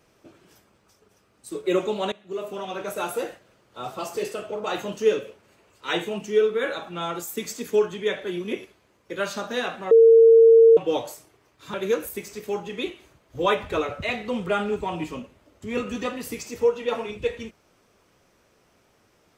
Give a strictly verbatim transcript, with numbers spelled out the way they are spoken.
So এরকম অনেকগুলো phone আমাদের কাছে আছে। ফার্স্টে স্টার্ট করবো আইফোন টুয়েলভ। আইফোন টুয়েলভ এর আপনার সিক্সটি ফোর জিবি একটা ইউনিট, এটার সাথে আপনার box sixty four GB white colour, একদম ব্র্যান্ড নিউ কন্ডিশন। টুয়েলভ যদি আপনি সিক্সটি ফোর জিবি এখন ইনটেক